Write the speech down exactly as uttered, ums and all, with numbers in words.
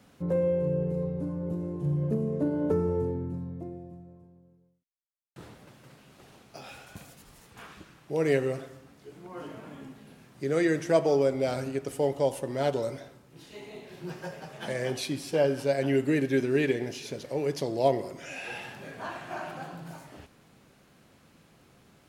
Morning, everyone. Good morning. You know you're in trouble when uh, you get the phone call from Madeline, and she says, uh, and you agree to do the reading, and she says, oh, it's a long one.